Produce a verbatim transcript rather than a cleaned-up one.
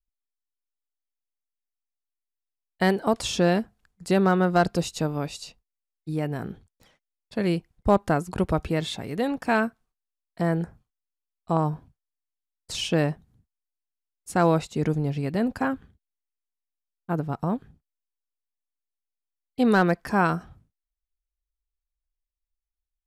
N O trzy, gdzie mamy wartościowość jeden. Czyli potas, grupa pierwsza, jedynka, N O trzy całości również jedynka, H dwa O. I mamy K